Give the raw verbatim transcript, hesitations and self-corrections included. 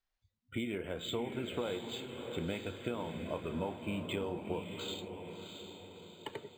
Peter has sold his rights to make a film of the Moki Joe books.